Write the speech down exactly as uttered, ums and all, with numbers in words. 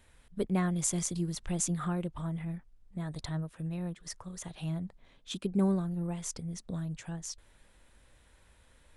But now necessity was pressing hard upon her. Now the time of her marriage was close at hand. She could no longer rest in this blind trust.